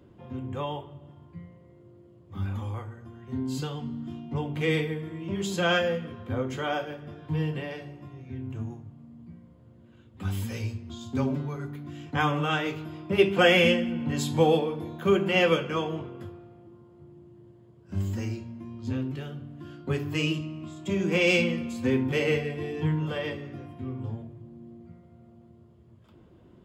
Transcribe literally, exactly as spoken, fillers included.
And all my heart and some don't carry your side out driving at your door. But things don't work out like they planned. This boy could never know the things I've done with these two hands. They better left